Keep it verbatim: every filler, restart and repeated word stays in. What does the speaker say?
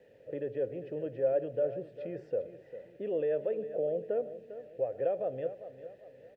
feira dia vinte e um, no Diário da Justiça, e leva em conta o agravamento